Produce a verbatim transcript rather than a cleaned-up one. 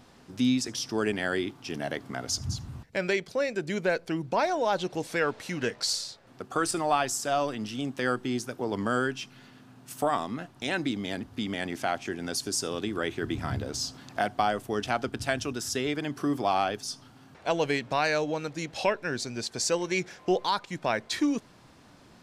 these extraordinary genetic medicines. And they plan to do that through biological therapeutics. The personalized cell and gene therapies that will emerge from and be, man be manufactured in this facility right here behind us at BioForge have the potential to save and improve lives. Elevate Bio, one of the partners in this facility, will occupy two